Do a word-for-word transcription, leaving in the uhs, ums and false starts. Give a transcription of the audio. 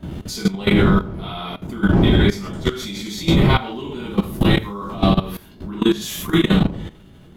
and later uh, through Darius and Artaxerxes, who seem to have a little bit of a flavor of religious freedom.